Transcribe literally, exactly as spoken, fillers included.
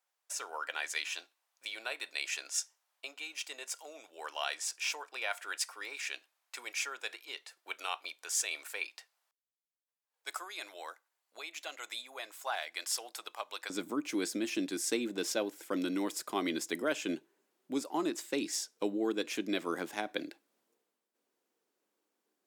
organization, the United Nations, engaged in its own war lies shortly after its creation to ensure that it would not meet the same fate. The Korean War, waged under the U N flag and sold to the public as a virtuous mission to save the South from the North's communist aggression, was on its face a war that should never have happened.